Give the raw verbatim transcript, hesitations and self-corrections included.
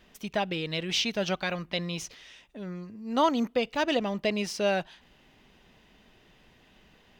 vestita bene, è riuscito a giocare un tennis um, non impeccabile, ma un tennis uh,